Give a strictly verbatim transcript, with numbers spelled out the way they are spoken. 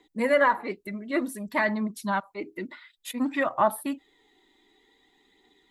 Neden affettim biliyor musun? Kendim için affettim. Çünkü affet